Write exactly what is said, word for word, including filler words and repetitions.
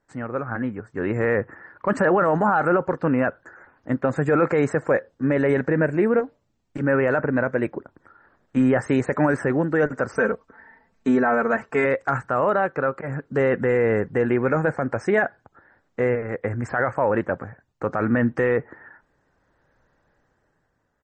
Señor de los Anillos. Yo dije, concha, bueno, vamos a darle la oportunidad. Entonces yo lo que hice fue, me leí el primer libro y me veía la primera película. Y así hice con el segundo y el tercero. Y la verdad es que hasta ahora creo que de, de, de libros de fantasía eh, es mi saga favorita, pues. Totalmente